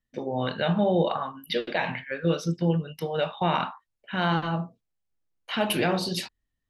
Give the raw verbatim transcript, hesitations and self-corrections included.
多，然后嗯，就感觉如果是多伦多的话，它它主要是